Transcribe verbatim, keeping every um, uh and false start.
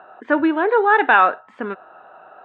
So we learned a lot about some of